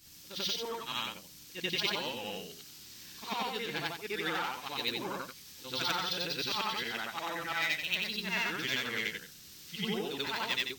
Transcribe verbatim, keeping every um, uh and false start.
The sword auto. It takes old. Call it like it out while they work. So Sam says the software required an anti-matter generator. Fuel the cognitive